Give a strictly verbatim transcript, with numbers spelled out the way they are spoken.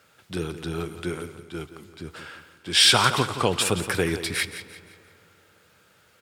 de, de, de, de, de, de zakelijke kant van de creativiteit.